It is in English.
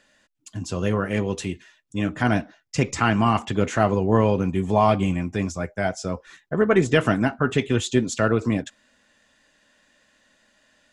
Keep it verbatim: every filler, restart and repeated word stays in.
And so they were able to, you know, kind of take time off to go travel the world and do vlogging and things like that. So everybody's different. And that particular student started with me at